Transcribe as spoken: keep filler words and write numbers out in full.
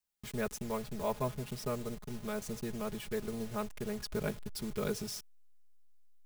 Schmerzen morgens beim Aufwachen schon sagen, dann kommt meistens eben auch die Schwellung im Handgelenksbereich dazu. Da ist es